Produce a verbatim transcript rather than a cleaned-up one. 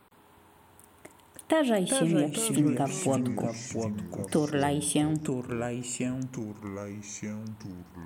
Tarzaj się jak świnka w płotku. Turlaj się. Turlaj się. Turlaj się.